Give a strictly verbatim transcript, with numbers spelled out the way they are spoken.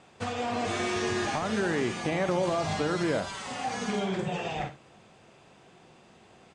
Hungary can't hold off Serbia.